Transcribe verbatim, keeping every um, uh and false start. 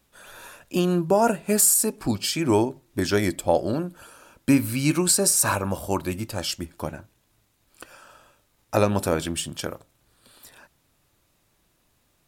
این بار حس پوچی رو به جای طاعون به ویروس سرماخوردگی تشبیه کنم. الان متوجه میشین چرا.